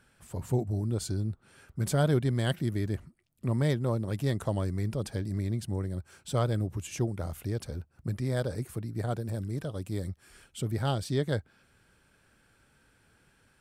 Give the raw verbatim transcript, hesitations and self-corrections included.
for få måneder siden. Men så er det jo det mærkelige ved det. Normalt, når en regering kommer i mindretal i meningsmålingerne, så er der en opposition, der har flertal. Men det er der ikke, fordi vi har den her midterregering. Så vi har cirka